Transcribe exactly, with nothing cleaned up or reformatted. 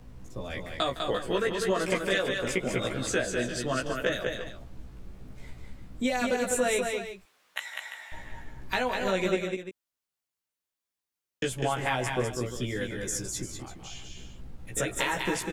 So like, oh, of course. Well, they just wanted to fail at this point, like you said. They just wanted to fail. Yeah, but it's like, I don't like. I think just want Hasbro to hear that this is too much. It's like at this